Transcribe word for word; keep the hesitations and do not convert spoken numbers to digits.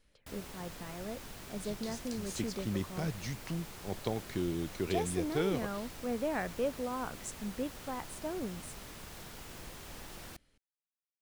replied Violet, as if nothing were too difficult. Il s'exprimait pas du tout en tant que, que réalisateur. Just know where there are big logs and big flat stones.